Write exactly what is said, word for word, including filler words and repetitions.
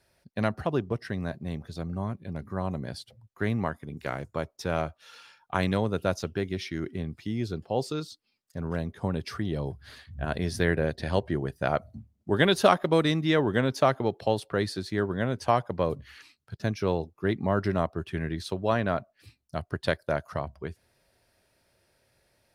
and I'm probably butchering that name because I'm not an agronomist, grain marketing guy, but uh, I know that that's a big issue in peas and pulses, and Rancona Trio uh, is there to, to help you with that. We're going to talk about India. We're going to talk about pulse prices here. We're going to talk about potential great margin opportunities. So why not uh, protect that crop with